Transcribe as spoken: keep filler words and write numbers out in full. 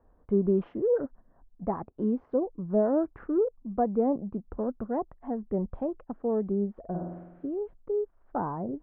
To be sure, that is so very true, but then the portrait has been taken for this uh, fifty-five